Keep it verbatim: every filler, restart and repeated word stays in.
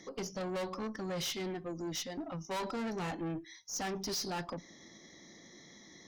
is the local Galician evolution of Vulgar Latin Sanctus Laco.